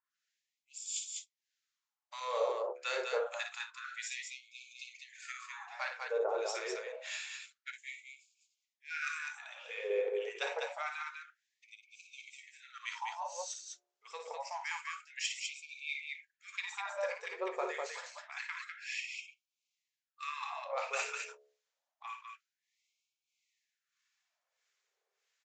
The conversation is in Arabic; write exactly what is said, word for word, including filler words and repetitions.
آه، ده ده حتّة تنفيذية حاجة كويسة يعني. ال اللي تحتك فعلًا لمّا بيخلّص بيخلّص المشروع بي بيفضل مش مش ممكن يساعد تاني تاني يضغط عليك. آه،